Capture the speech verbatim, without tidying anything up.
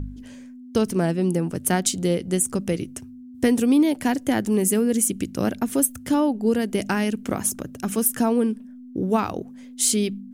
tot mai avem de învățat și de descoperit. Pentru mine, cartea Dumnezeul risipitor a fost ca o gură de aer proaspăt, a fost ca un wow și